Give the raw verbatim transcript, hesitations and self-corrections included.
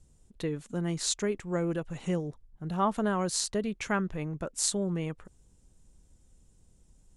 than a straight road up a hill, and half an hour's steady tramping but saw me approach.